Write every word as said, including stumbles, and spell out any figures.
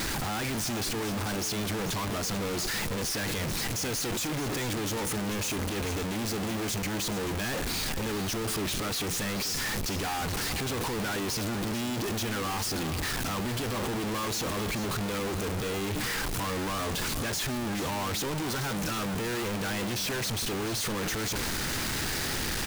Uh, I get to see the stories behind the scenes. We're going to talk about some of those in a second. It says, so two good things result from the ministry of giving. The needs of believers in Jerusalem where we met, and they will joyfully express their thanks to God. Here's our core value. It says we bleed generosity. Uh, we give up what we love so other people can know that they are loved. That's who we are. So what I'll do is I have um, Barry and Diane just share some stories from our church.